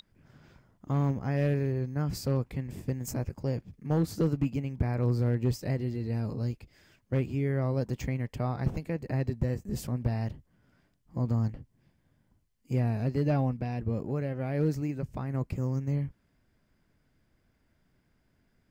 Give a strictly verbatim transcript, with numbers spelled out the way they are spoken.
Um, I edited enough so it can fit inside the clip. Most of the beginning battles are just edited out. Like, right here, I'll let the trainer talk. I think I did this, this one bad. Hold on. Yeah, I did that one bad, but whatever. I always leave the final kill in there.